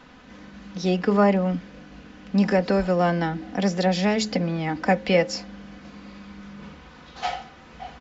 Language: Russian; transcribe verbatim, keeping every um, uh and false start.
ей говорю, не готовила она, раздражаешь ты меня, капец.